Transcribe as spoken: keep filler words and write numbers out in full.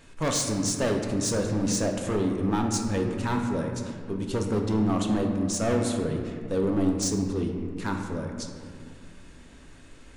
Protestant state can certainly set free, emancipate the Catholics, but because they do not make themselves free, they remain simply Catholics.